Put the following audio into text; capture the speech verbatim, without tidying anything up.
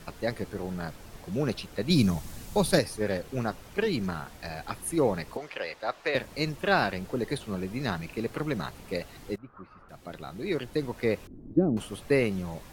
infatti anche per un comune cittadino, possa essere una prima eh, azione concreta per entrare in quelle che sono le dinamiche e le problematiche eh, di cui si sta parlando. Io ritengo che già un sostegno